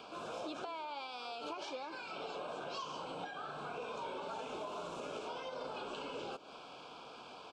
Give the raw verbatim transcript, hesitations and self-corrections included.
预备，开始。